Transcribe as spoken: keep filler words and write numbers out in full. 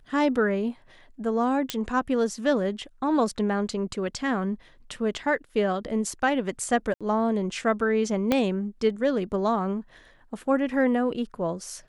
Highbury, the large and populous village, almost amounting to a town, to which Hartfield, in spite of its separate lawn and shrubberies and name, did really belong, afforded her no equals.